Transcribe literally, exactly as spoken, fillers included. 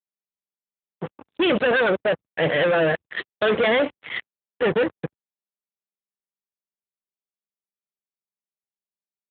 Sì, però eh, vabbè. Ok?